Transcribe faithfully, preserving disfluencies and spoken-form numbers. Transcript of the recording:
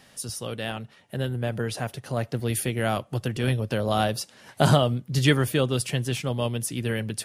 to slow down, and then the members have to collectively figure out what they're doing with their lives. Um, did you ever feel those transitional moments either in between